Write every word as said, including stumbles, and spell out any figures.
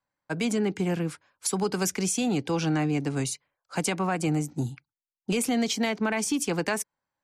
Обеденный перерыв. В субботу-воскресенье тоже наведываюсь. Хотя бы в один из дней. Если начинает моросить, я вытаскиваю